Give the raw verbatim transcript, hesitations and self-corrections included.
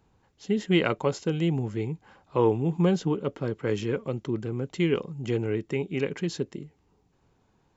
Since we are constantly moving, our movements would apply pressure onto the material generating electricity.